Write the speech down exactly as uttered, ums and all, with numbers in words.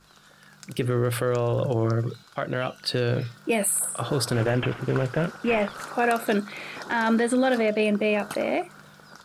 give a referral or partner up to yes. host an event or something like that? Yeah, quite often. Um, there's a lot of Airbnb up there.